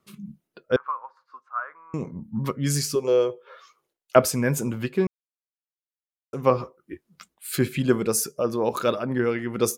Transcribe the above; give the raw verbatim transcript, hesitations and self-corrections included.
einfach auch so zu zeigen, wie sich so eine Abstinenz entwickeln. Einfach für viele wird das, also auch gerade Angehörige, wird das